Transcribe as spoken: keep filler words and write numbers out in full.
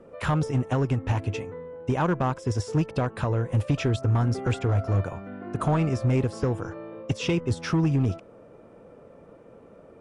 Comes in elegant packaging. The outer box is a sleek dark color and features the Mons Österreich logo. The coin is made of silver. Its shape is truly unique.